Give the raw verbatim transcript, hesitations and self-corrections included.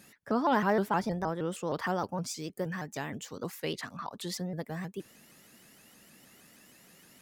可后来她就发现到，就是说她老公其实跟她的家人处的都非常好，就是甚至在跟她弟